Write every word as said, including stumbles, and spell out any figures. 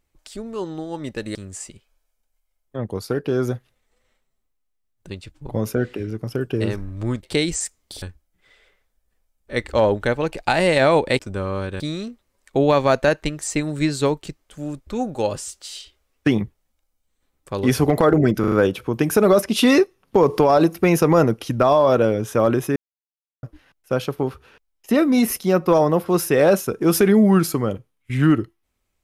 que o meu nome estaria em si. Não, com certeza. Então, tipo, Com certeza, com é certeza. muito. Que é skin. É, que- ó, um cara falou que a real é que da hora. Skin ou avatar tem que ser um visual que tu, tu goste. Sim, Falou isso eu tudo. concordo muito, velho. Tipo, tem que ser um negócio que te. Pô, tu olha e tu pensa, mano, que da hora. Você olha e você, você acha fofo. Se a minha skin atual não fosse essa, eu seria um urso, mano. Juro.